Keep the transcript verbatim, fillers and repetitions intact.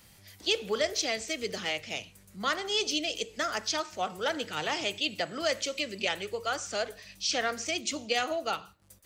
ये बुलंदशहर से विधायक है। माननीय जी ने इतना अच्छा फॉर्मूला निकाला है कि डब्ल्यू एच ओ के वैज्ञानिकों का सर शर्म से झुक गया होगा।